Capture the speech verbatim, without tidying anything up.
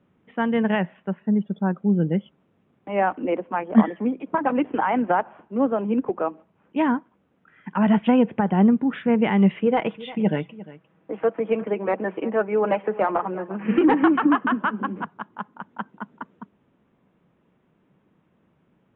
Dann den Rest. Das finde ich total gruselig. Ja, nee, das mag ich auch nicht. Ich mag am liebsten einen Satz, nur so einen Hingucker. Ja, aber das wäre jetzt bei deinem Buch Schwer wie eine Feder echt schwierig. Ich würde es nicht hinkriegen, wir hätten das Interview nächstes Jahr machen müssen.